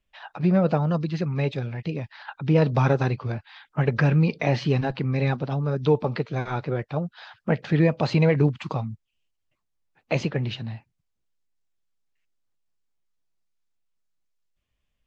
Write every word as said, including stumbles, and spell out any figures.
अभी मैं बताऊं ना, अभी जैसे मई चल रहा है, ठीक है, अभी आज बारह तारीख हुआ है, बट गर्मी ऐसी है ना कि मेरे यहाँ बताऊं, मैं दो पंखे लगा के बैठा हूँ, बट फिर भी मैं पसीने में डूब चुका हूँ, ऐसी कंडीशन है।